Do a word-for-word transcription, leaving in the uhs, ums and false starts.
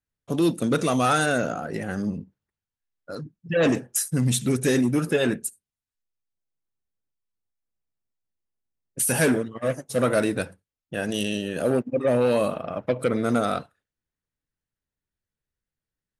حدود كان بيطلع معاه يعني تالت مش دور تاني، دور تالت. بس حلو، انا رايح اتفرج عليه ده يعني. اول مره هو افكر ان انا.